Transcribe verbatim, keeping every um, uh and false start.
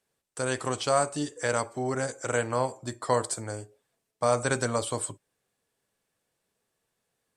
Tra i crociati era pure Renaud di Courtenay, padre della sua futura